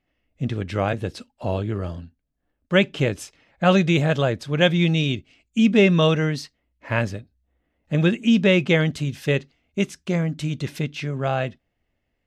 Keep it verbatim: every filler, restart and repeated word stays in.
into a drive that's all your own. Brake kits, L E D headlights, whatever you need, eBay Motors has it. And with eBay Guaranteed Fit, it's guaranteed to fit your ride